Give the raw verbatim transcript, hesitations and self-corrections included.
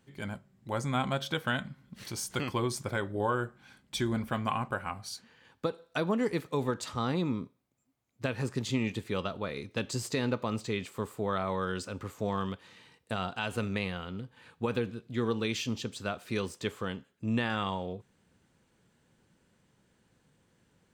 And it wasn't that much different. Just the clothes that I wore to and from the opera house. But I wonder if over time that has continued to feel that way, that to stand up on stage for four hours and perform uh, as a man, whether th- your relationship to that feels different now.